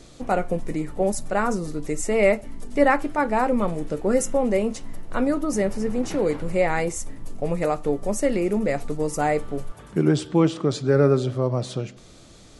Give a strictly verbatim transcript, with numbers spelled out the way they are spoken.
Para cumprir com os prazos do T C E, terá que pagar uma multa correspondente a mil duzentos e vinte e oito reais, como relatou o conselheiro Humberto Bozaipo. Pelo exposto, consideradas as informações